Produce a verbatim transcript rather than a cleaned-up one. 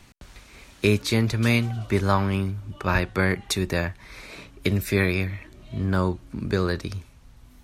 A gentleman belonging by birth to the inferior nobility.